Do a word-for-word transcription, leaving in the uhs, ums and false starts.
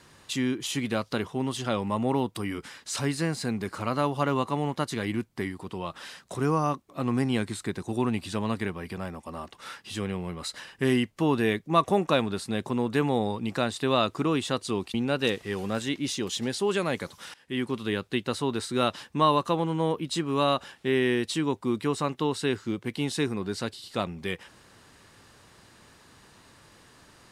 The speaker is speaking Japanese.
主義であったり法の支配を守ろうという最前線で体を張る若者たちがいるっていうことは、これはあの目に焼き付けて心に刻まなければいけないのかなと非常に思います。えー、一方で、まあ、今回もですねこのデモに関しては黒いシャツをみんなで、えー、同じ意思を示そうじゃないかということでやっていたそうですが、まあ、若者の一部は、えー、中国共産党政府北京政府の出先機関で